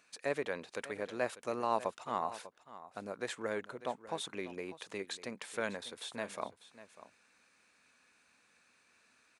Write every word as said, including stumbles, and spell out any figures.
It's evident that we had left the lava path, and that this road could not possibly lead to the extinct furnace of Snæfell.